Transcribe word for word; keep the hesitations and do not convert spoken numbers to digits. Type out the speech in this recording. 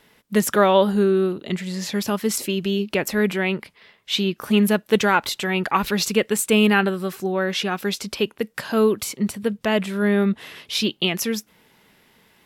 This girl who introduces herself as Phoebe gets her a drink. She cleans up the dropped drink, offers to get the stain out of the floor. She offers to take the coat into the bedroom. She answers